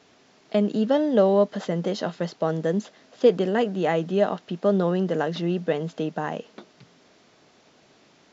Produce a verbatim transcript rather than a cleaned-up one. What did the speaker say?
an even lower percentage of respondents said they liked the idea of people knowing the luxury brands they buy